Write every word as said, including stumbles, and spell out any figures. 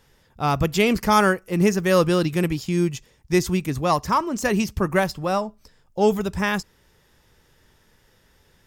Uh, but James Conner and his availability going to be huge this week as well. Tomlin said he's progressed well over the past